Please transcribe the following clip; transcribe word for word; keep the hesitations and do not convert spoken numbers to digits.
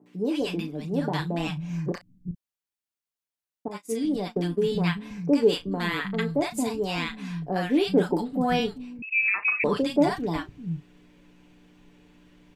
với gia đình và với bạn bè. Xa xứ như là Tường Vi nè, cái việc mà ăn Tết xa nhà uh, riết rồi cũng quen. Mỗi tới Tết là